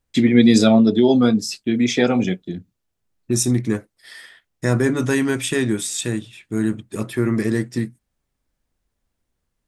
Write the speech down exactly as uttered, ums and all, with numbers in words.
Ki bilmediğin zaman da diyor o mühendislik diyor bir işe yaramayacak diyor. Kesinlikle. Ya benim de dayım hep şey diyor, şey böyle bir- atıyorum bir elektrik